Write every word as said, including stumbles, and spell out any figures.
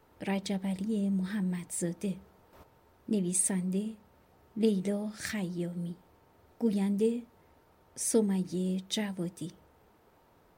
رجبعلی محمدزاده. نویسنده لیلا خیامی. گوینده سمیه جوادی.